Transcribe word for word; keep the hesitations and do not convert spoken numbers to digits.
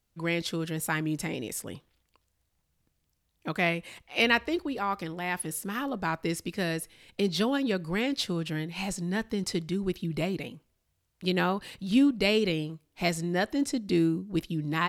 grandchildren simultaneously. Okay. And I think we all can laugh and smile about this because enjoying your grandchildren has nothing to do with you dating. You know, you dating has nothing to do with you not